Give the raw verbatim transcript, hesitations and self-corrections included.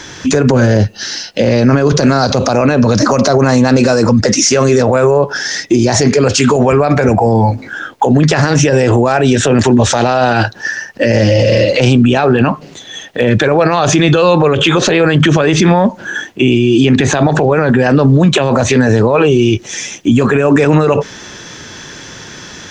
pues eh, no me gustan nada estos parones porque te cortan una dinámica de competición y de juego y hacen que los chicos vuelvan pero con, con muchas ansias de jugar y eso en el fútbol sala eh, es inviable, ¿no? Eh, pero bueno, al fin y todo, pues los chicos salieron enchufadísimos y, y empezamos, pues bueno, creando muchas ocasiones de gol y, y yo creo que es uno de los